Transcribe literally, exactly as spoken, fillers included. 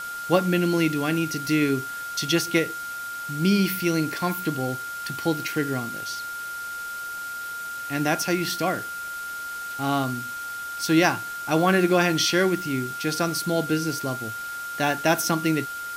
What minimally do I need to do to just get me feeling comfortable to pull the trigger on this? And that's how you start. Um, so yeah, I wanted to go ahead and share with you just on the small business level that that's something that